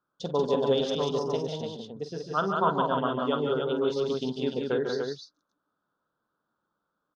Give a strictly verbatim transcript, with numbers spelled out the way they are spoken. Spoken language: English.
generational distinction. This is uncommon among younger English-speaking Quebecers.